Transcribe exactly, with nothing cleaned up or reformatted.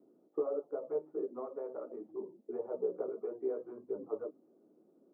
For capex is not that an issue. They have the capacity at least ten thousand.